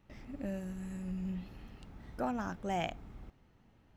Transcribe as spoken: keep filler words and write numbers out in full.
เออก็รักแหละ